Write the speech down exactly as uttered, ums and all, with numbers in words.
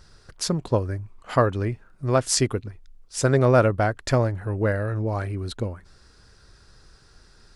Some clothing, hardly, and left secretly, sending a letter back telling her where and why he was going.